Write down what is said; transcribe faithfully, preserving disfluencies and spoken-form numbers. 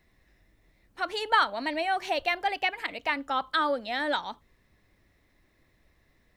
พอพี่บอกว่ามันไม่โอเคแก้มก็เลยแก้ปัญหาด้วยการก๊อปเอาอย่างเงี้ยเหรอ